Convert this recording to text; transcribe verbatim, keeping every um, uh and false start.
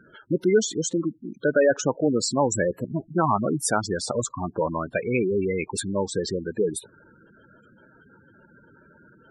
Mutta jos, jos tätä jaksoa kuunnellessa nousee, että no jaa, no itse asiassa olisikohan tuo noin, tai ei, ei, ei, kun se nousee sieltä tietysti.